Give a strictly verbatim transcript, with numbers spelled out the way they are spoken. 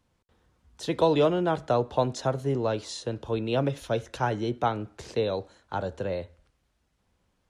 Trigolion yn ardal Pontarddulais yn poeni am effaith cau eu banc lleol ar y dref.